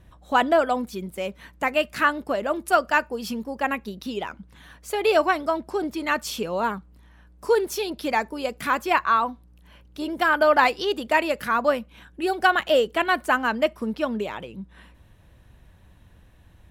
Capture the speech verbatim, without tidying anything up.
烦恼拢真济，大家工课拢做甲规身躯敢若机器人，所以你会发现讲困真啊笑啊，困醒起来规个骹只后，紧甲落来一直甲你的骹尾，你拢感觉会敢若昨暗咧困觉掠人。